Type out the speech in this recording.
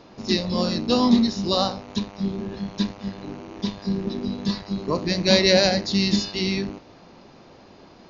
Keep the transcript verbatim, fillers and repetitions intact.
в мой дом несла. Кофе горячий спит,